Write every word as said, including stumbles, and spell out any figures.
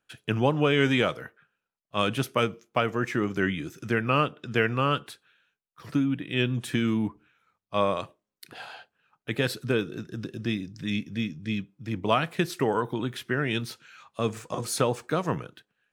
in one way or the other, uh, just by by virtue of their youth. They're not they're not clued into, uh, I guess the the the the the the, the Black historical experience of of self government.